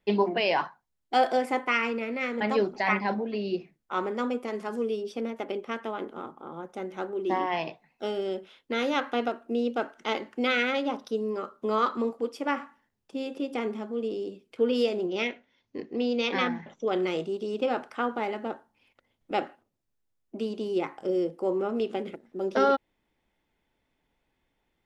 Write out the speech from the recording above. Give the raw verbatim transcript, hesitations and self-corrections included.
กินบุฟเฟ่ต์เหรอเออเออสไตล์นั้นน่ะมันมันอยู่จันทบุรีอ๋อมันต้องไปจันทบุรีใช่ไหมแต่เป็นภาคตะวันออกอ๋อจันทบุรีใช่เออน้าอยากไปแบบมีแบบเออน้าอยากกินเงาะเงาะมังคุดใช่ป่ะที่ที่จันทบุรีทุเรียนอย่างเงี้ยมีแนะนำส่วนไหนดีๆที่แบบเข้าไปแล้วแบบแบบดีๆอ่ะเออกลัวว่ามีปัญหาบางที